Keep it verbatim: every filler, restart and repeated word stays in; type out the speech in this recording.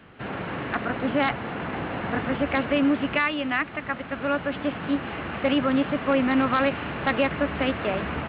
A protože, protože každý mu říká jinak, tak aby to bylo to štěstí, který oni si pojmenovali tak, jak to cítějí.